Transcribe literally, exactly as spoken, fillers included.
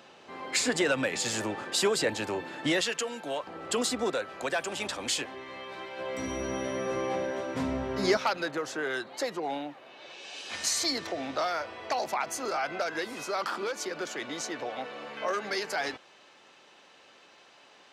世界的美食之都、休闲之都，也是中国中西部的国家中心城市。遗憾的就是这种系统的道法自然的人与自然和谐的水利系统，而没在